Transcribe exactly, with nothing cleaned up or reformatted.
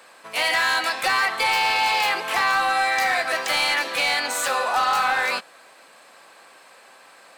And I'm a goddamn coward, but then again so are you.